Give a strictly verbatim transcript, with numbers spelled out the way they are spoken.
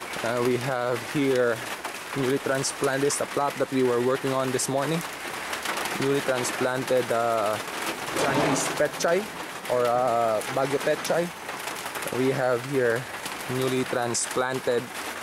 Uh, we have here newly transplanted. This is the plot that we were working on this morning. Newly transplanted uh, Chinese pechay or uh, Baguio pechay. We have here newly transplanted